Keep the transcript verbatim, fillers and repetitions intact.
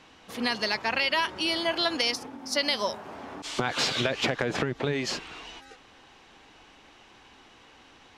Final de la carrera y el neerlandés se negó. Max, let Checo through, please.